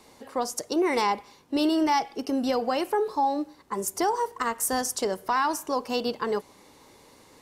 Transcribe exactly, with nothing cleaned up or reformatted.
across the internet, meaning that you can be away from home and still have access to the files located on your